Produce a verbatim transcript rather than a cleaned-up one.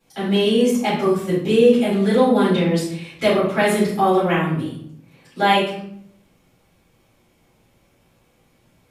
amazed at both the big and little wonders that were present all around me, like